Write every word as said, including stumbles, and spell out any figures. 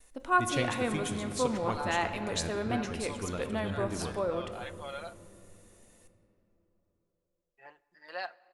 The party at home was an informal affair in which there were many cooks but no broth spoiled.